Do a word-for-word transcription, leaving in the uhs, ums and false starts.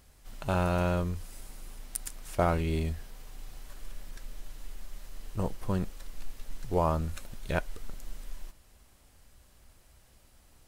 um, value zero point one, yep.